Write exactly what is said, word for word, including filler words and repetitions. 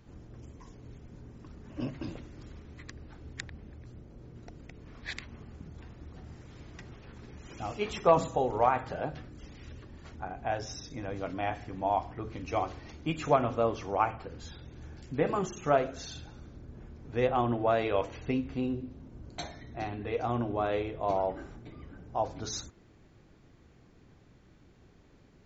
Now, each gospel writer, uh, as you know, you've got Matthew, Mark, Luke, and John, each one of those writers demonstrates their own way of thinking and their own way of of discussing